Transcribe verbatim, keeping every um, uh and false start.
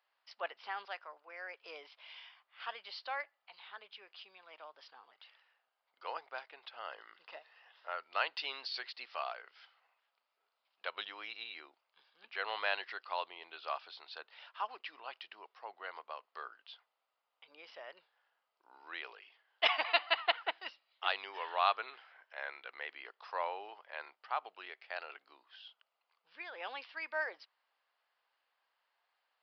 what it sounds like or where it is. How did you start, and how did you accumulate all this knowledge? Going back in time. Okay. Uh, nineteen sixty-five, W E E U. Mm-hmm. The general manager called me into his office and said, "How would you like to do a program about birds?" And you said? Really? I knew a robin, and maybe a crow, and probably a Canada goose. Really? Only three birds?